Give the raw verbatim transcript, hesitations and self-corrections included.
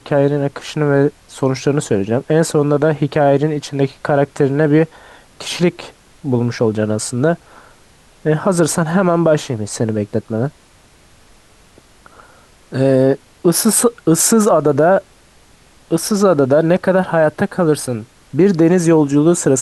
hikayenin akışını ve sonuçlarını söyleyeceğim. En sonunda da hikayenin içindeki karakterine bir kişilik bulmuş olacaksın aslında. E, hazırsan hemen başlayayım hiç seni bekletmeden. E, ıssız, ıssız adada ıssız adada ne kadar hayatta kalırsın? Bir deniz yolculuğu sırasında